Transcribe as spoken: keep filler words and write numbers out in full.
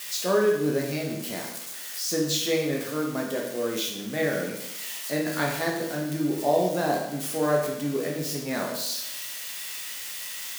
Started with a handicap, since Jane had heard my declaration to Mary, and I had to undo all that before I could do anything else.